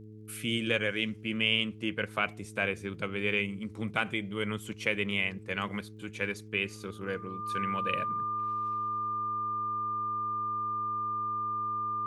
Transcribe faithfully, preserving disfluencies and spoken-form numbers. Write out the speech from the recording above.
filler, riempimenti per farti stare seduto a vedere in, in puntate dove non succede niente, no? Come succede spesso sulle produzioni moderne.